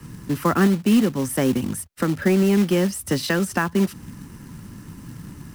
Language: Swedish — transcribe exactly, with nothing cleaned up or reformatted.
For unbeatable savings, from premium gifts to show-stopping